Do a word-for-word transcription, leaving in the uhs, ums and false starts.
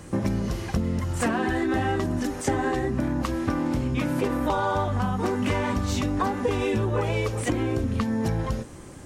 Time after time, if you fall, I will get you. I'll be waiting.